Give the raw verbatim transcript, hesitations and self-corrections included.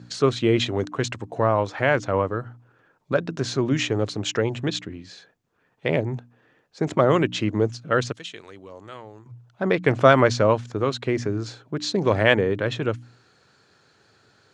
Association with Christopher Quarles has, however, led to the solution of some strange mysteries, and, since my own achievements are sufficiently well known, I may confine myself to those cases which single-handed I should have